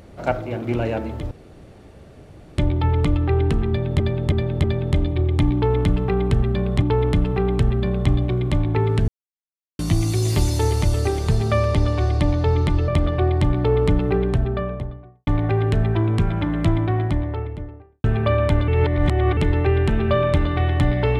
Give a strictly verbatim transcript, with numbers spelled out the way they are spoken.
yang dilayani.